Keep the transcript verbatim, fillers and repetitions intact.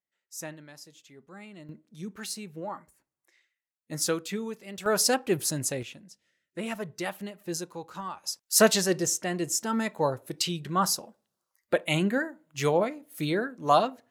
send a message to your brain and you perceive warmth. And so too with interoceptive sensations. They have a definite physical cause, such as a distended stomach or fatigued muscle. But anger, joy, fear, love,